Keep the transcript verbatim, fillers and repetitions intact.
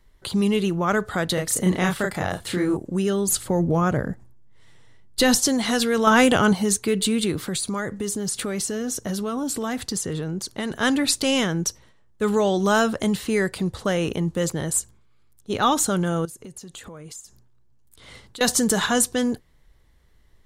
community water projects in Africa through Wheels for Water. Justin has relied on his good juju for smart business choices as well as life decisions and understands the role love and fear can play in business. He also knows it's a choice. Justin's a husband,